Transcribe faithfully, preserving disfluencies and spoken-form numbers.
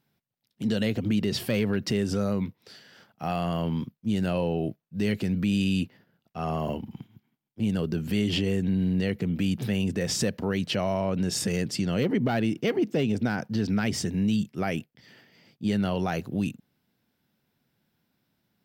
You know, there can be this favoritism. Um, you know, there can be, um, you know, division. There can be things that separate y'all in the sense, you know, everybody, everything is not just nice and neat. Like, you know, like we,